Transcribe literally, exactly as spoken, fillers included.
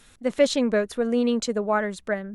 The fishing boats were leaning to the water's brim.